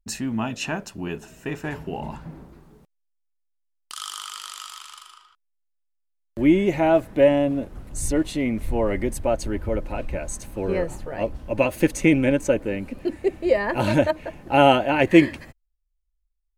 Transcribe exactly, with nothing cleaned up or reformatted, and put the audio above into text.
To my chat with Feifei Huo. We have been searching for a good spot to record a podcast for yes, right. a, about fifteen minutes, I think. yeah. uh, uh, I think